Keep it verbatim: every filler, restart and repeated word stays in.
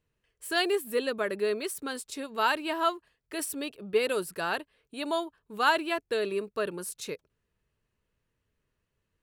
سٲنِس ضلعہٕ بڈگٲمِس منٛز چھِ واریاہو قٕسمٕکۍ بے روزگار یِمو واریاہ تعلیٖم پٔرمٕژ چھِ۔